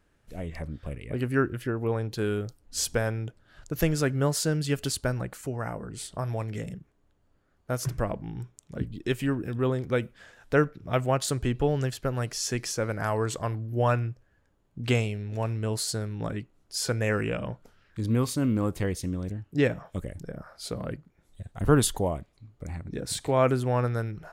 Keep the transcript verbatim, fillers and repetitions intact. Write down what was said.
I haven't played it yet. Like if you're if you're willing to spend the things like MilSims, you have to spend like four hours on one game. That's the problem. Like if you're really like there, I've watched some people and they've spent like six, seven hours on one game, one MilSim like scenario. Is MilSim Military Simulator? Yeah. Okay. Yeah. So like, yeah, I've heard of Squad, but I haven't. Yeah, Squad is one, and then